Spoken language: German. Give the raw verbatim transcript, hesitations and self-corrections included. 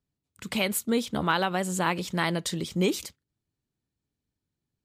Du kennst mich, normalerweise sage ich nein, natürlich nicht.